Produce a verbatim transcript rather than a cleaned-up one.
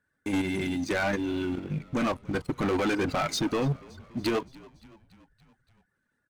y ya el, bueno, después con los goles del Barça y todo, yo